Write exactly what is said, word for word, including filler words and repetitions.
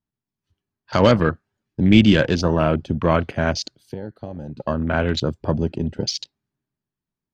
However, the media is allowed to broadcast fair comment on matters of public interest.